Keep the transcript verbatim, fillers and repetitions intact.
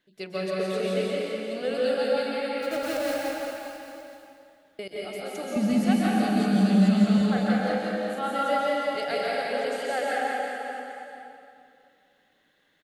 Bir başka bir şey. Bunları duymak gerekiyor. Aslında çok yüzeysel sadece